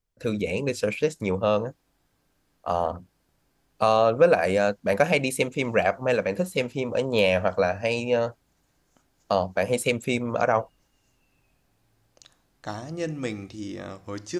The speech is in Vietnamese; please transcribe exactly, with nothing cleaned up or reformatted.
thư giãn để xả stress nhiều hơn á. Ờ. Ờ, với lại ờ, bạn có hay đi xem phim rạp không? Hay là bạn thích xem phim ở nhà, hoặc là hay ờ, ờ, bạn hay xem phim ở đâu? Cá nhân mình thì, ờ, hồi trước